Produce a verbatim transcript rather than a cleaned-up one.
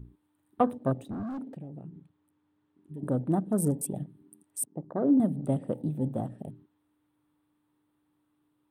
Odpocznij martrowa. Wygodna pozycja. Spokojne wdechy i wydechy.